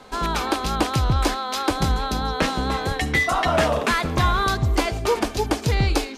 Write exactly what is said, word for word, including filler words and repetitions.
My dog says whoop whoop till you